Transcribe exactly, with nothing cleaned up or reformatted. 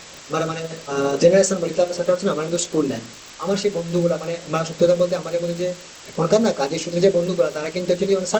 মানে মানে জেনারেশন বলি, তার সেটা হচ্ছে না মানে স্কুল লাইফ। আমার সেই বন্ধুগুলা মানে সত্যি কথা বলতে আমাদের মধ্যে যে এখনকার না কাজের সূত্রে যে বন্ধুগুলা, তারা কিন্তু অ্যাকচুয়ালি